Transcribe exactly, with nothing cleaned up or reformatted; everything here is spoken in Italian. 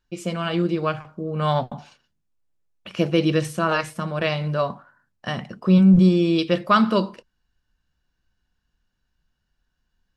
se non aiuti qualcuno che vedi per strada che sta morendo. Eh, quindi per quanto